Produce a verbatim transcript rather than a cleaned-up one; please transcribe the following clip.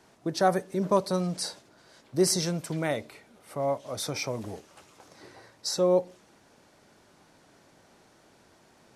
which have important decisions to make for a social group. So